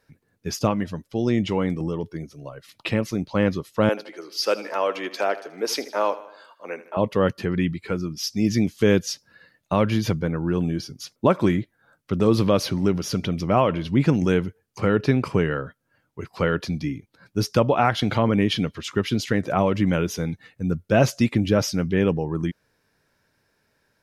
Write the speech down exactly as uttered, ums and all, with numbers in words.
They stopped me from fully enjoying the little things in life, canceling plans with friends because of sudden allergy attack, to missing out on an outdoor activity because of the sneezing fits. Allergies have been a real nuisance. Luckily, for those of us who live with symptoms of allergies, we can live Claritin Clear with Claritin D. This double action combination of prescription strength allergy medicine and the best decongestant available relieves